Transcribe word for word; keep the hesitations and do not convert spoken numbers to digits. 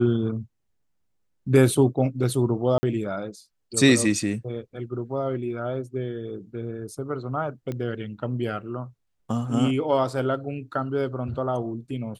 de su, con- de su grupo de habilidades. Yo Sí, creo sí, sí. que el grupo de habilidades de, de ese personaje pues, deberían cambiarlo Ajá. y o hacerle algún cambio de pronto a la ulti, no